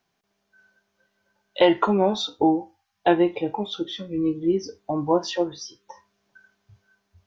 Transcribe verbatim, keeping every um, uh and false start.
Elle commence au avec la construction d'une église en bois sur le site.